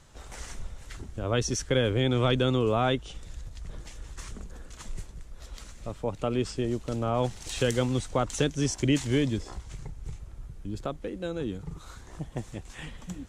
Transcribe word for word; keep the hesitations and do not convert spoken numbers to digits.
Já vai se inscrevendo, vai dando like pra fortalecer aí o canal. Chegamos nos quatrocentos inscritos, viu, Edilson? O Edilson tá peidando aí, ó.